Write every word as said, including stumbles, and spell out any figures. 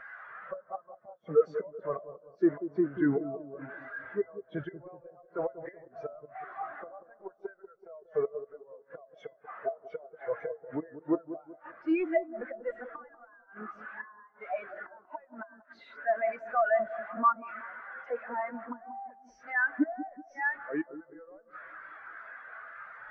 So that's what I see my team do to do the way we need to. But I think we're saving ourselves for the World Cup. So, okay. We, we, we, do you think because it's the final round and it's a home match that maybe Scotland might take home? Yeah. Yeah. Are you, are you right?